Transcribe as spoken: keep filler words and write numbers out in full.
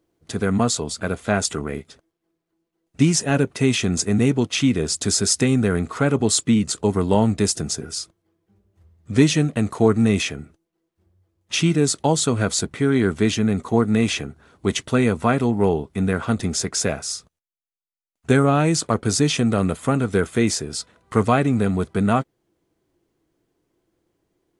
to their muscles at a faster rate. These adaptations enable cheetahs to sustain their incredible speeds over long distances. Vision and coordination. Cheetahs also have superior vision and coordination, which play a vital role in their hunting success. Their eyes are positioned on the front of their faces, providing them with binoculars